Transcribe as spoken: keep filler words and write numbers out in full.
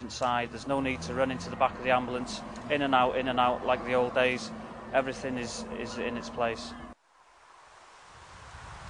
inside. There's no need to run into the back of the ambulance, in and out, in and out like the old days. Everything is, is in its place.